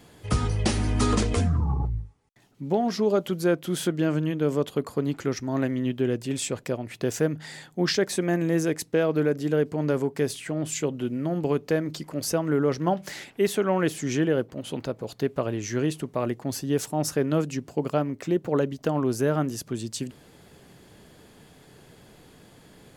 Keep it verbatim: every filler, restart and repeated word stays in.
Bonjour à toutes et à tous, bienvenue dans votre chronique logement, la minute de la D I L sur quarante-huit F M, où chaque semaine les experts de la D I L répondent à vos questions sur de nombreux thèmes qui concernent le logement. Et selon les sujets, les réponses sont apportées par les juristes ou par les conseillers France Rénov' du programme Clé pour l'habitat en Lozère, un dispositif